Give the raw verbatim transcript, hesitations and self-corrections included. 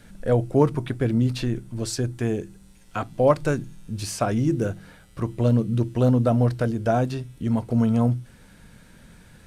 É o corpo que permite você ter a porta de saída pro plano, do plano da mortalidade e uma comunhão